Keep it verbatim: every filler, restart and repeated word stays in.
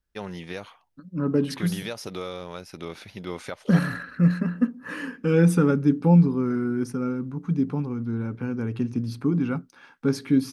Et en hiver. Euh, bah, du Parce que coup, c- l'hiver, ça doit, ouais, ça doit, il doit faire froid. Euh, ça va dépendre, euh, ça va beaucoup dépendre de la période à laquelle tu es dispo déjà. Parce que